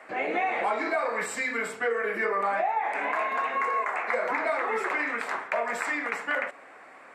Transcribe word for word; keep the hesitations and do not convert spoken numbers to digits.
Amen. Oh, you got to receive the Spirit in here tonight. Yeah, yeah, you got to receive a receiving Spirit.